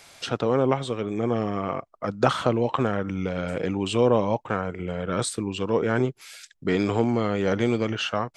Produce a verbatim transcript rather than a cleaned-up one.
مش هتوانى لحظة غير إن أنا أتدخل وأقنع ال- الوزارة، أو أقنع ال- رئاسة الوزراء يعني، بإن هم يعلنوا ده للشعب.